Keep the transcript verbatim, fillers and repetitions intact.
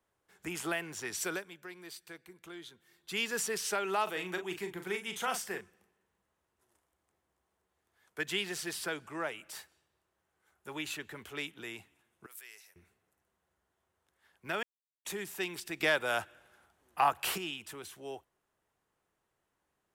these lenses. So let me bring this to a conclusion. Jesus is so loving that we can completely trust him. But Jesus is so great that we should completely revere him. Knowing two things together are key to us walking.